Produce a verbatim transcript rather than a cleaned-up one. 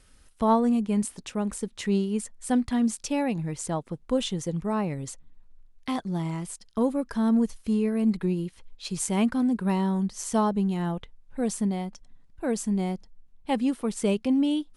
falling against the trunks of trees, sometimes tearing herself with bushes and briars. At last, overcome with fear and grief, she sank on the ground, sobbing out, "Percinet, Percinet, have you forsaken me?"